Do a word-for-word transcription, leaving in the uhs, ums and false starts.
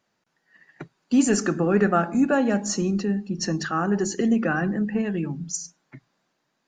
Dieses Gebäude war über Jahrzehnte die Zentrale des illegalen Imperiums.